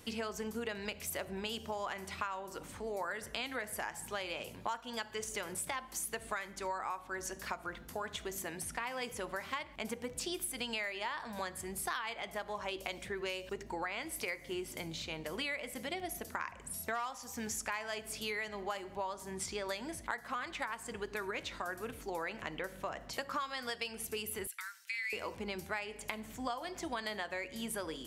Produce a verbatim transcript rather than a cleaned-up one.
Details include a mix of maple and tiled floors and recessed lighting. Walking up the stone steps, the front door offers a covered porch with some skylights overhead and a petite sitting area, and once inside, a double-height entryway with grand staircase and chandelier is a bit of a surprise. There are also some skylights here, and the white walls and ceilings are contrasted with the rich hardwood flooring underfoot. The common living spaces are very open and bright and flow into one another easily.